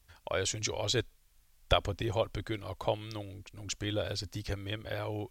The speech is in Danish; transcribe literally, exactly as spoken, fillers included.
Og jeg synes jo også, at der på det hold begynder at komme nogle, nogle spillere. Altså Dika Mem er jo